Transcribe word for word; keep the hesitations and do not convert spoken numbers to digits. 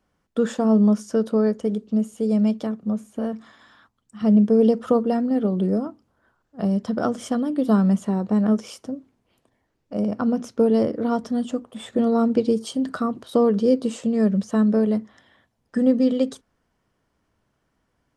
Duş alması, tuvalete gitmesi, yemek yapması, hani böyle problemler oluyor. Ee, tabii alışana güzel, mesela ben alıştım. Ee, ama böyle rahatına çok düşkün olan biri için kamp zor diye düşünüyorum. Sen böyle günübirlik